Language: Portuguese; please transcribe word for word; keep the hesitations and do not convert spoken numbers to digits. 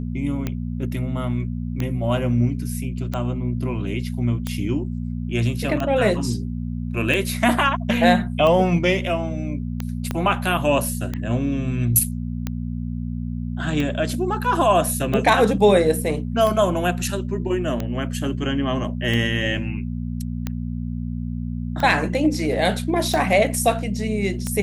tenho, eu tenho uma memória muito assim que eu tava num trolete com meu tio e a O gente que ia que é matar trolete? o trolete. É. É um bem, é um tipo uma carroça, é um, ai, é, é tipo uma carroça, Um mas não carro é, de boi, assim. não, não, não é puxado por boi não, não é puxado por animal não. É, Tá, ai, entendi. É tipo uma charrete, só que de, de